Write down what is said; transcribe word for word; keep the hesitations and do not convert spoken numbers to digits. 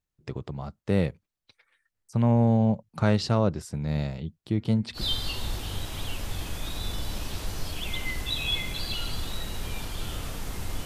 ってこともあって、その会社はですね、一級建築